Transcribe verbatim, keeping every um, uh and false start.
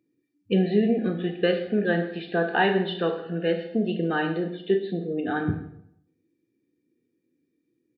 Im Süden und Südwesten grenzt die Stadt Eibenstock, im Westen die Gemeinde Stützengrün an.